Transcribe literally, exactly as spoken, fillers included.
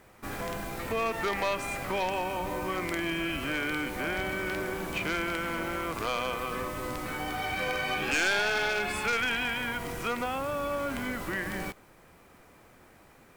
Подмосковные вечера, если б знали вы.